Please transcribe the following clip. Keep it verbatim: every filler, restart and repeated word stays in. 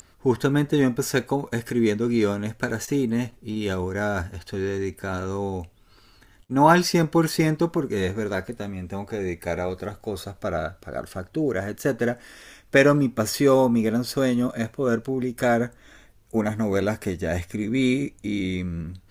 Justamente yo empecé con, escribiendo guiones para cine y ahora estoy dedicado, no al cien por ciento porque es verdad que también tengo que dedicar a otras cosas para pagar facturas, etcétera. Pero mi pasión, mi gran sueño es poder publicar unas novelas que ya escribí y,